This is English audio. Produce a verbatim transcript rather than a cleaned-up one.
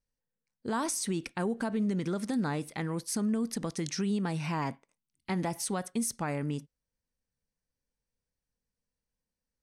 Last week, I woke up in the middle of the night and wrote some notes about a dream I had, and that's what inspired me.